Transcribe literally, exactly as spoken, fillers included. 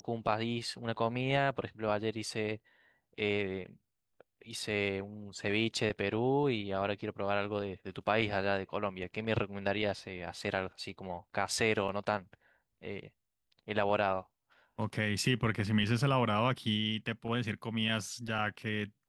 un país, una comida. Por ejemplo, ayer hice, eh, hice un ceviche de Perú y ahora quiero probar algo de, de tu país, allá de Colombia. ¿Qué me recomendarías eh, hacer algo así como casero, no tan eh, elaborado? Ok, sí, porque si me dices elaborado aquí, te puedo decir comidas ya que